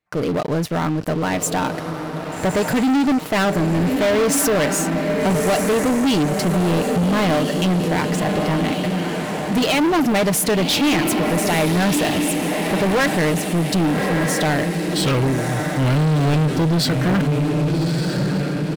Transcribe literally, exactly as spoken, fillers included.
what was wrong with the livestock, but they couldn't even fathom the nefarious source of what they believed to be a mild anthrax epidemic. The animals might have stood a chance with this diagnosis, but the workers were doomed from the start. So, when, when did this occur?